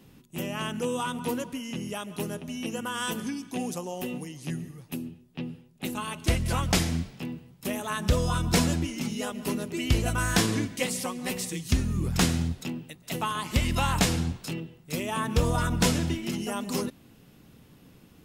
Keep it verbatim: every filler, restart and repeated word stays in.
Yeah, I know I'm gonna be, I'm gonna be the man who goes along with you. If I get drunk, well, I know I'm gonna be, I'm gonna be the man who gets drunk next to you. And if I haver, yeah, I know I'm gonna be, I'm gonna